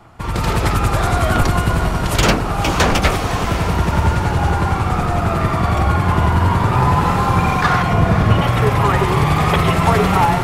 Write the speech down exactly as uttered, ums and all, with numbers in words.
Phoenix reporting two forty-five.